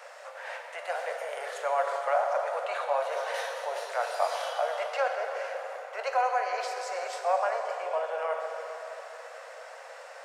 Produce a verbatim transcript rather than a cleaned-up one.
তেতিয়াহ'লে এই এক্স বেমাৰটোৰ পৰা আমি অতি সহজে পৰিত্ৰাণ পাম আৰু দ্বিতীয়তে যদি কাৰোবাৰ এইডছ হৈছে এইডছ হোৱা মানে সেই মানুহজনৰ